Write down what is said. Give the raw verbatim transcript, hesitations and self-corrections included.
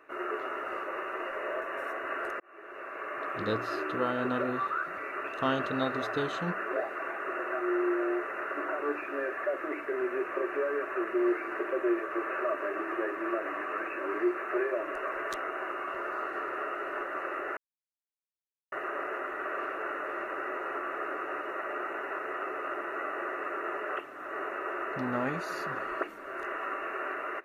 Let's try another, find another station. Nice.